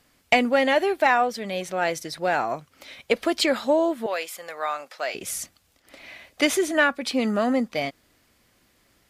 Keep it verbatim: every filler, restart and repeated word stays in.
And when other vowels are nasalized as well, it puts your whole voice in the wrong place. This is an opportune moment then